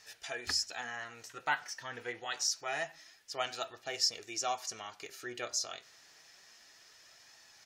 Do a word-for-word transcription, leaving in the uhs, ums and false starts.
post, and the back's kind of a white square, so I ended up replacing it with these aftermarket three dot sights.